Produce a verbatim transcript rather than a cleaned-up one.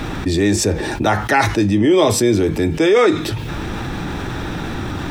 vigência da Carta de mil novecentos e oitenta e oito.